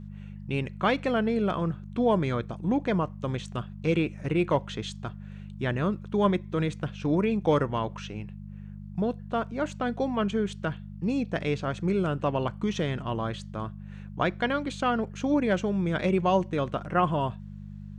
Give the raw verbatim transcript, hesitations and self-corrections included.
niin kaikilla niillä on tuomioita lukemattomista eri rikoksista, ja ne on tuomittu niistä suuriin korvauksiin. Mutta jostain kumman syystä niitä ei saisi millään tavalla kyseenalaistaa, vaikka ne onkin saanut suuria summia eri valtiolta rahaa